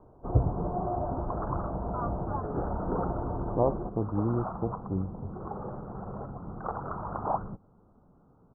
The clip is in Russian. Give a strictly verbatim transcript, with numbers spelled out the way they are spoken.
Как подвинуть картинку?